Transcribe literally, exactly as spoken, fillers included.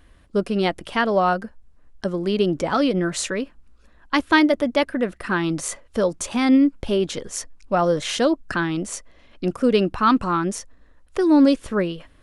Looking at the catalog of a leading dahlia nursery, I find that the decorative kinds fill ten pages, while the show kinds, including pompons, fill only three.